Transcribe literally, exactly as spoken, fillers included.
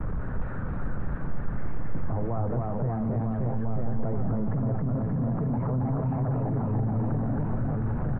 هو بس يعني طيب ممكن نحاول